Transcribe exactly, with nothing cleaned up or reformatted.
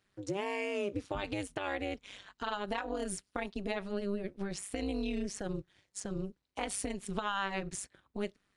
Day before I get started, uh, that was Frankie Beverly. We're, we're sending you some some Essence vibes with